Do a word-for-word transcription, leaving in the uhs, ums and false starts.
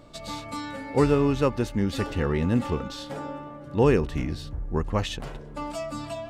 or those of this new sectarian influence. Loyalties were questioned.